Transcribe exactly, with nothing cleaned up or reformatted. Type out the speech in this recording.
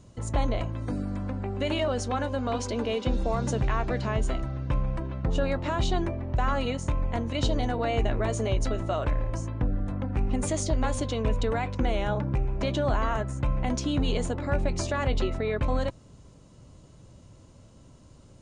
Spending. Video is one of the most engaging forms of advertising. Show your passion, values, and vision in a way that resonates with voters. Consistent messaging with direct mail, digital ads, and T V is the perfect strategy for your political